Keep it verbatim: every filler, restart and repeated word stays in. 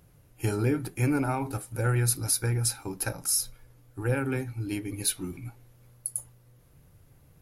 He lived in and out of various Las Vegas hotels, rarely leaving his room.